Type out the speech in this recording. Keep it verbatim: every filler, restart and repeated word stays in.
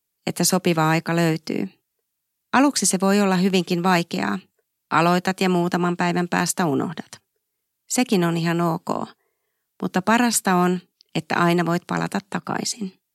että sopiva aika löytyy. Aluksi se voi olla hyvinkin vaikeaa. Aloitat ja muutaman päivän päästä unohdat. Sekin on ihan ok, mutta parasta on, että aina voit palata takaisin.